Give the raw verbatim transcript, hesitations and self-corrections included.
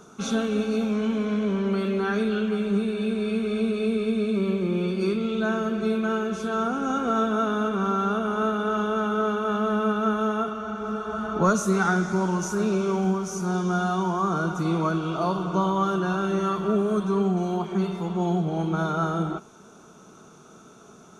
شيء من علمه إلا بما شاء وسع كرسيه السماوات والأرض ولا يؤوده حفظهما